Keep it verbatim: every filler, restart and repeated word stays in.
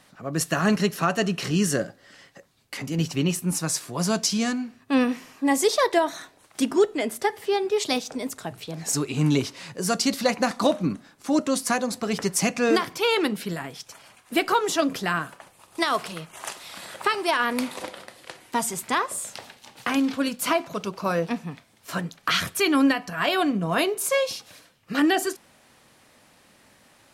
Aber bis dahin kriegt Vater die Krise. Könnt ihr nicht wenigstens was vorsortieren? Hm, na sicher doch. Die Guten ins Töpfchen, die Schlechten ins Kröpfchen. So ähnlich. Sortiert vielleicht nach Gruppen. Fotos, Zeitungsberichte, Zettel. Nach Themen vielleicht. Wir kommen schon klar. Na okay. Fangen wir an. Was ist das? Ein Polizeiprotokoll. Mhm. Von achtzehnhundertdreiundneunzig? Mann, das ist...